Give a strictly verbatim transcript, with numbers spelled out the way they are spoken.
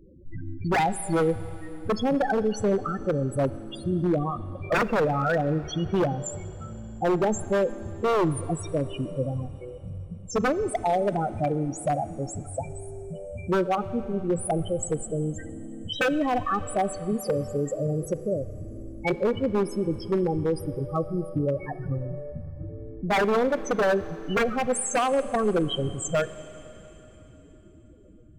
Yes, you pretend to understand acronyms like P D R, O K R, and T P S. And yes, there is a spreadsheet for that. Today is all about getting you set up for success. We'll walk you through the essential systems, show you how to access resources and support, and introduce you to team members who can help you feel at home. By the end of today, you'll have a solid foundation to start